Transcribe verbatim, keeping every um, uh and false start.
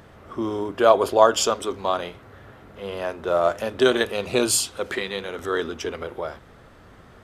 who dealt with large sums of money and, uh, and did it, in his opinion, in a very legitimate way.